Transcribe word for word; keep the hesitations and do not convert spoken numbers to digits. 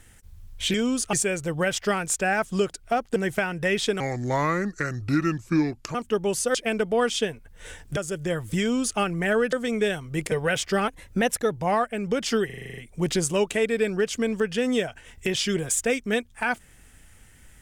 Shoes, he says the restaurant staff looked up the foundation online and didn't feel comfortable search and abortion because of their views on marriage serving them because the restaurant, Metzger Bar and Butchery, which is located in Richmond, Virginia, issued a statement after